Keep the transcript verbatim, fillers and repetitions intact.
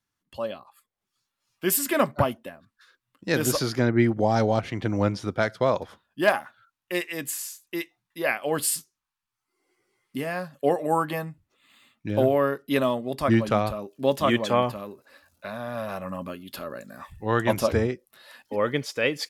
playoff. This is going to bite them. Yeah, this, this is going to be why Washington wins the Pac twelve. Yeah, it, it's it. Yeah, or yeah, or Oregon, yeah. or you know, we'll talk Utah. about Utah. We'll talk Utah. about Utah. Uh, I don't know about Utah right now. Oregon talk, State. Oregon State's